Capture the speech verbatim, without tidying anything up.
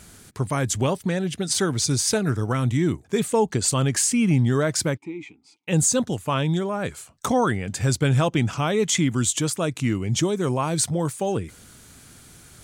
provides wealth management services centered around you. They focus on exceeding your expectations and simplifying your life. Corient has been helping high achievers just like you enjoy their lives more fully.